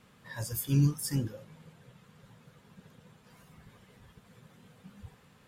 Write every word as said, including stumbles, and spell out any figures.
has a female singer.